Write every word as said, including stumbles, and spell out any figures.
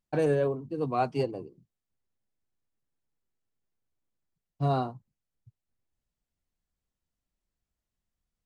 अरे उनकी तो बात ही अलग है। हाँ